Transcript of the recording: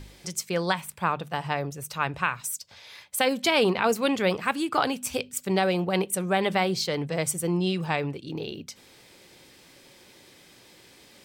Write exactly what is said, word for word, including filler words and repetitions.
to feel less proud of their homes as time passed. So, Jane, I was wondering, have you got any tips for knowing when it's a renovation versus a new home that you need?